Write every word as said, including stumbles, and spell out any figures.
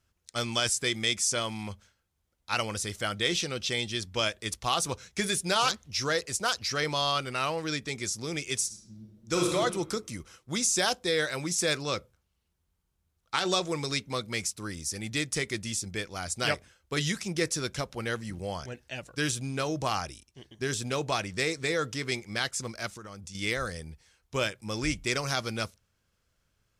unless they make some, I don't want to say foundational changes, but it's possible because it's not Dre, it's not Draymond, and I don't really think it's Looney. It's those guards will cook you. We sat there and we said, look, I love when Malik Monk makes threes, and he did take a decent bit last night. Yep. But you can get to the cup whenever you want. Whenever. There's nobody. Mm-mm. There's nobody. They they are giving maximum effort on De'Aaron, but Malik, they don't have enough